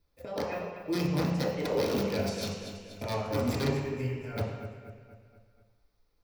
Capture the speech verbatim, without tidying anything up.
felt like we wanted it all just. Uh,